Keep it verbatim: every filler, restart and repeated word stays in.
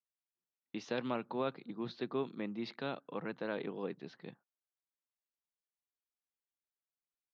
Izar malkoak ikusteko mendixka horretara igo gaitezke.